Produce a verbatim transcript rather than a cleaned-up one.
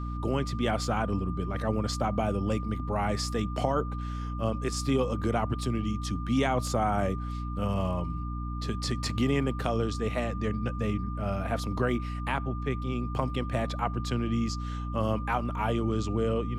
going to be outside a little bit, like I want to stop by the Lake McBride State Park, um, it's still a good opportunity to be outside, um, To, to to get in the colors. They had their they uh, have some great apple picking, pumpkin patch opportunities um, out in Iowa as well. You know,